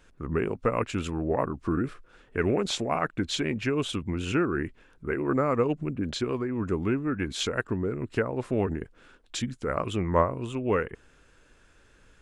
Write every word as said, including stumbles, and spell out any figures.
The mail pouches were waterproof, and once locked at Saint Joseph, Missouri, they were not opened until they were delivered in Sacramento, California, two thousand miles away.